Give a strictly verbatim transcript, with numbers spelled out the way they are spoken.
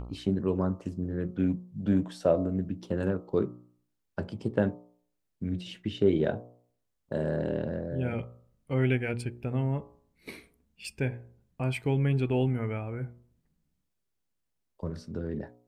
işin romantizmini ve duy- duygusallığını bir kenara koy. Hakikaten müthiş bir şey ya. Ee, Ya öyle gerçekten ama işte aşk olmayınca da olmuyor be abi. Orası da öyle.